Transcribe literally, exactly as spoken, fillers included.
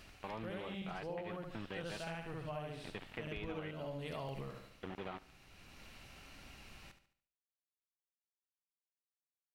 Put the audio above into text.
Bring forward the sacrifice and put it on the altar.